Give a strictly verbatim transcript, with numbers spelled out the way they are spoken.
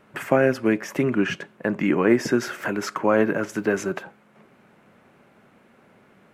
The fires were extinguished and the oasis fell as quiet as the desert.